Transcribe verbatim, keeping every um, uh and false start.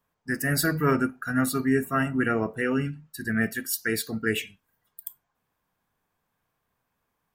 The tensor product can also be defined without appealing to the metric space completion.